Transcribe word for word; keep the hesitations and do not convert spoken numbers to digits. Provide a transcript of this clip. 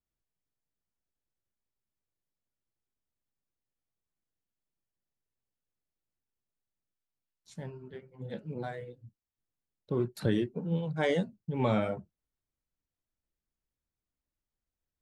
Trending hiện nay tôi thấy cũng hay á, nhưng mà